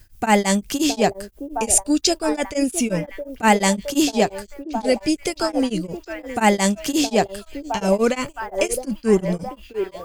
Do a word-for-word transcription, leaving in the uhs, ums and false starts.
Palanquiyac. Escucha con atención. Palanquiyac. Repite conmigo. Palanquiyac. Ahora es tu turno.